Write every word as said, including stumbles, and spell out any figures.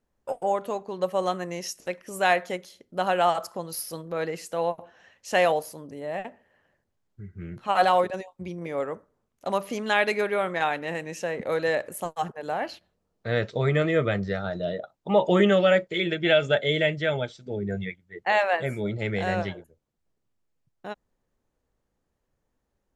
Ortaokulda falan hani işte kız erkek daha rahat konuşsun böyle işte o şey olsun diye. Hı hı. Hala oynanıyor mu bilmiyorum. Ama filmlerde görüyorum yani hani şey öyle sahneler. Evet, oynanıyor bence hala ya. Ama oyun olarak değil de biraz da eğlence amaçlı da oynanıyor gibi. Hem Evet. oyun hem eğlence Evet. gibi.